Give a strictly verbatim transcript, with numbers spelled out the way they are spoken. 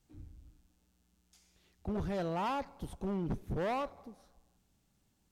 com relatos, com fotos,